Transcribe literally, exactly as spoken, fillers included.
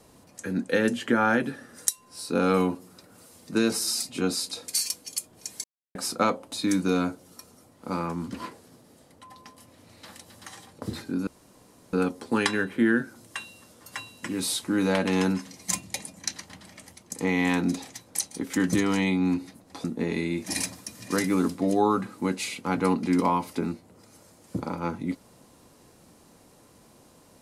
an edge guide. So this just connects up to the um, to the, the planer here. You just screw that in, and if you're doing a regular board, which I don't do often, uh, you